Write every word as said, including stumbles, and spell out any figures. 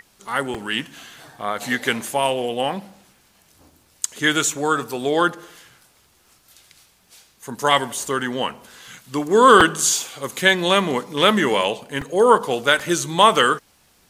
I will read, uh, if you can follow along. Hear this word of the Lord from Proverbs thirty-one. The words of King Lemuel, an oracle that his mother